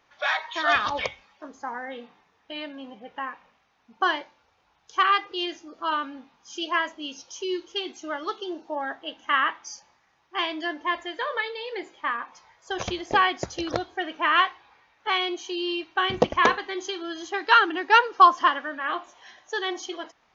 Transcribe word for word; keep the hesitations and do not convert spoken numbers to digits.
Ow, I'm sorry. I didn't mean to hit that. But Cat is, um, she has these two kids who are looking for a cat. And um, Cat says, oh, my name is Cat. So she decides to look for the cat. And she finds the cat, but then she loses her gum. And her gum falls out of her mouth. So then she looks